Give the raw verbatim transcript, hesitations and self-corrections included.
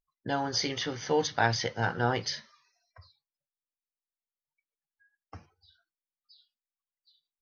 No one seemed to have thought about it that night.